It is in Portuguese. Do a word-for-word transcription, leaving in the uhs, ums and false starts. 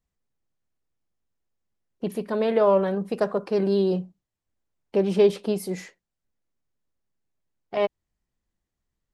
E fica melhor, né? Não fica com aquele, aqueles resquícios.